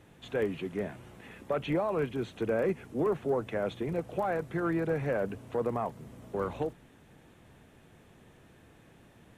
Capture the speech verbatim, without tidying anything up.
stage again. But geologists today were forecasting a quiet period ahead for the mountain. We're hoping